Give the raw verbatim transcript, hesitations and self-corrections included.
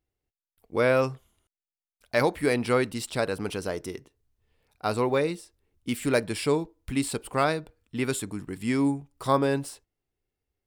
Well, I hope you enjoyed this chat as much as I did. As always, if you like the show, please subscribe, leave us a good review, comment.